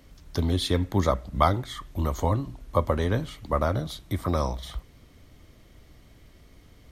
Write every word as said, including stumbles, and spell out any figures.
També s'hi han posat bancs, una font, papereres, baranes i fanals.